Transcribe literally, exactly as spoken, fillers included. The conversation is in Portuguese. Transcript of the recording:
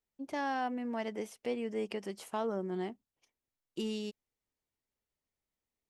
muita memória desse período aí que eu tô te falando, né?